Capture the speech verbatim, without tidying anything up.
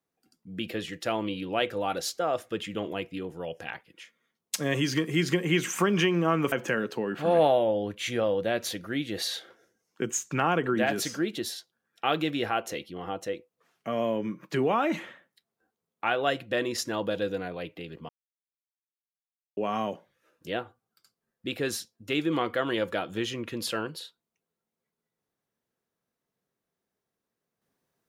because you're telling me you like a lot of stuff, but you don't like the overall package. And he's he's he's fringing on the five territory. For oh, me. Joe, that's egregious. It's not egregious. That's egregious. I'll give you a hot take. You want a hot take? Um, do I? I like Benny Snell better than I like David Montgomery. Wow. Yeah. Because David Montgomery, I've got vision concerns.